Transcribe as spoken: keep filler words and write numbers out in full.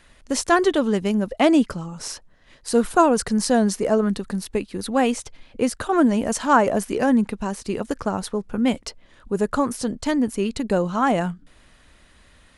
The standard of living of any class, so far as concerns the element of conspicuous waste, is commonly as high as the earning capacity of the class will permit, with a constant tendency to go higher.